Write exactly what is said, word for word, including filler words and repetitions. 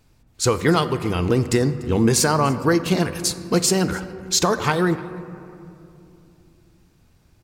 So if you're not looking on LinkedIn, you'll miss out on great candidates like Sandra. Start hiring.